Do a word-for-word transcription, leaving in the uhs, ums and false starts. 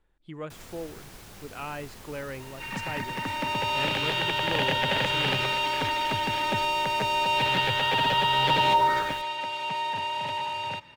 He rushed forward, with eyes glaring like a tiger's, and delivered a blow at Maximilian.